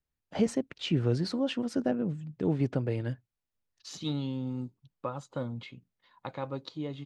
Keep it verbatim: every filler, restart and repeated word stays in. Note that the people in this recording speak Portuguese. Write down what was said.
receptivas. Isso eu acho que você deve ouvi- ouvir também, né? Sim, bastante. Acaba que a